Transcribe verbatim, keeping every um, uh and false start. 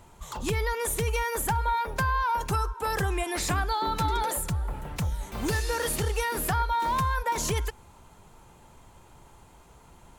Елін сүйген заманда көкбөрімен жанымыз, өмір сүрген заманда жетіп